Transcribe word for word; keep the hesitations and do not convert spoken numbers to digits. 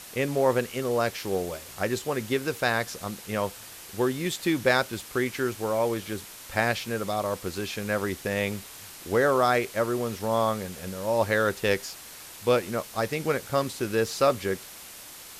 in more of an intellectual way. I just want to give the facts. I'm, you know, we're used to Baptist preachers. We're always just passionate about our position and everything. We're right, everyone's wrong, and, and they're all heretics. But, you know, I think when it comes to this subject,